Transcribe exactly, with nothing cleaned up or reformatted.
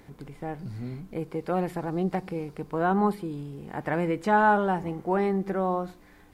utilizar uh-huh. este, todas las herramientas que, que podamos y a través de charlas, de encuentros,